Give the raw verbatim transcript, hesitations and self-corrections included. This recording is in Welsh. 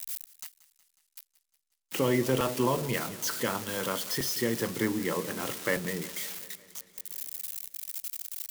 Roedd yr adloniant gan yr artistiaid amrywiol yn arbennig.